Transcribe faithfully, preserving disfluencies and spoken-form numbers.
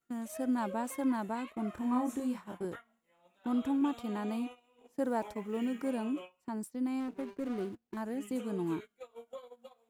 सोरनाबा सोरनाबा गन्थङाव दै हाबो। गन्थं माथेनानै सोरबा थब्ल'नो गोरों, सानस्रिनायाबो गोरलै आरो जेबो नङा।